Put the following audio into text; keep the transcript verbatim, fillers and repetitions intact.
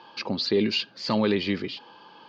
Os conselhos são elegíveis.